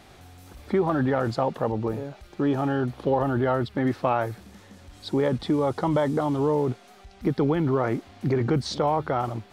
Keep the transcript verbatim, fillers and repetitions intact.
a few hundred yards out probably. Yeah. three hundred, four hundred yards, maybe five. So we had to uh, come back down the road, get the wind right, get a good stalk on them.